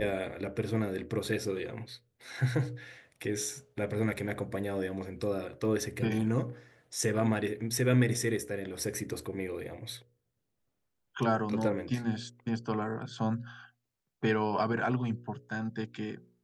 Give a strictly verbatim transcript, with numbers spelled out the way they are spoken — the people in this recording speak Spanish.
a la persona del proceso, digamos, que es la persona que me ha acompañado, digamos, en toda, todo ese Sí, camino, se va a, mare- se va a merecer estar en los éxitos conmigo, digamos, claro, no, totalmente. tienes, tienes toda la razón. Pero, a ver, algo importante que